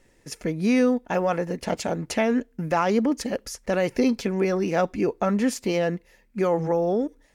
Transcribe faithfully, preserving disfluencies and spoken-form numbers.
For you, I wanted to touch on ten valuable tips that I think can really help you understand your role